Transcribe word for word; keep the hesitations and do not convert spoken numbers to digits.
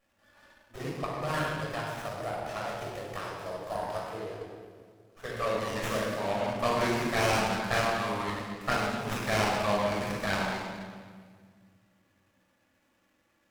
ดีมากๆนะครับสำหรับภารกิจต่างๆของกองทัพเรือคือโดยในส่วนของกองเรือการนะครับโดยท่านผู้การกองเรือการ